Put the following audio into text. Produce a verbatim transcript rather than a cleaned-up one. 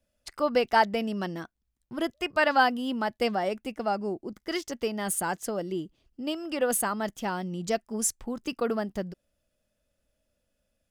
ಮೆಚ್ಕೋಬೇಕಾದ್ದೇ ನಿಮ್ಮನ್ನ! ವೃತ್ತಿಪರವಾಗಿ ಮತ್ತೆ ವೈಯಕ್ತಿಕವಾಗೂ ಉತ್ಕೃಷ್ಟತೆನ ಸಾಧ್ಸೋವಲ್ಲಿ ನಿಮ್ಗಿರೋ ಸಾಮರ್ಥ್ಯ ನಿಜಕ್ಕೂ ಸ್ಫೂರ್ತಿ ಕೊಡೋಂಥದ್ದು.